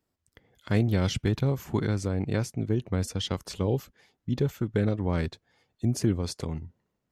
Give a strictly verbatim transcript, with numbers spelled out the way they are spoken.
Ein Jahr später fuhr er seinen ersten Weltmeisterschaftslauf, wieder für Bernard White, in Silverstone.